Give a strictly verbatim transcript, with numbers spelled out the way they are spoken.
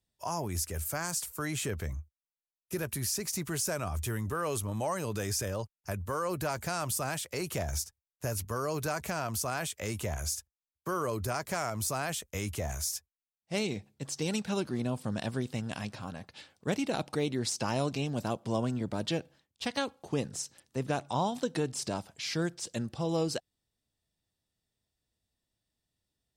always get fast, free shipping. Get up to sixty percent off during Burrow's Memorial Day sale at burrow.com slash ACAST. That's burrow.com slash ACAST. burrow.com slash ACAST. Hey, it's Danny Pellegrino from Everything Iconic. Ready to upgrade your style game without blowing your budget? Check out Quince. They've got all the good stuff, shirts and polos.